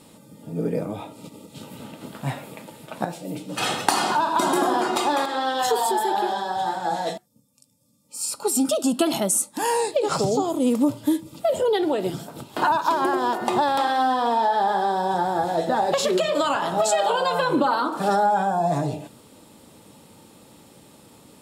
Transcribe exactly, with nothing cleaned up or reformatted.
Nu är det då. Här ser ni. سكوزي انت ديك الحس يا خساري الحنا نوالي اش كيضرع واش يضرنا فين با